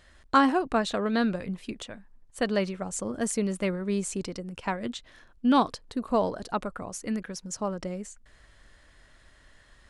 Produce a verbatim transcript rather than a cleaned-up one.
"I hope I shall remember in future," said Lady Russell as soon as they were reseated in the carriage, "not to call at Uppercross in the Christmas holidays."